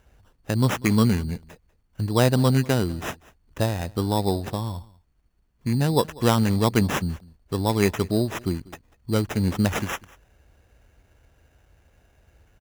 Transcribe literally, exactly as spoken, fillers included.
There must be money in it, and where the money goes, there the laurels are. You know what Brown and Robinson, the laureate of Wall Street, wrote in his message